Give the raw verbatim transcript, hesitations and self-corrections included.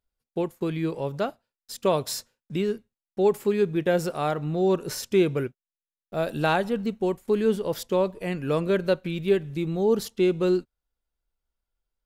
portfolio of the stocks. These portfolio betas are more stable. Uh, larger the portfolios of stock and longer the period, the more stable